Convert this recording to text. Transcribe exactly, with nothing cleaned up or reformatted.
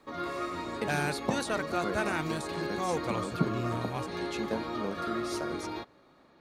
Työsarkaa tänään myöskin kaukalossa, kun on vasta.